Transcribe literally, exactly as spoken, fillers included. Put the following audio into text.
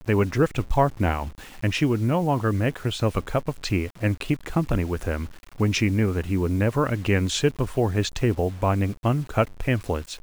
They would drift apart now, and she would no longer make herself a cup of tea and keep company with him when she knew that he would never again sit before his table binding uncut pamphlets.